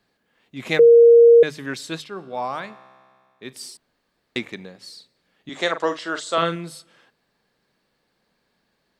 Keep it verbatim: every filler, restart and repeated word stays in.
You can't of your sister. Why? It's nakedness. You can't approach your sons